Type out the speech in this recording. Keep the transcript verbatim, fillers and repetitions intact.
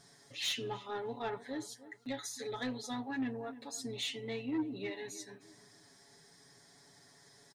Kecmeɣ ɣer uɣerbaz, lliɣ selleɣ i uẓawan n waṭas n yicennayen gar-asen.